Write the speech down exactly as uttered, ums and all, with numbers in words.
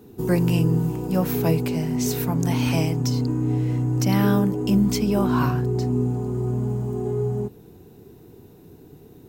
bringing your focus from the head down into your heart.